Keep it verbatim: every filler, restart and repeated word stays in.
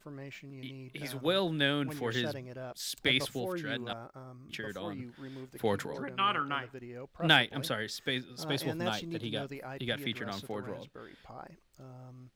information you need. He's um, well known for his Space Wolf Dreadnought uh, um, featured on Forge World. Dreadnought or Knight? Video, Knight, I'm sorry, Space Space uh, Wolf Knight that he got he got featured on Forge World. Um,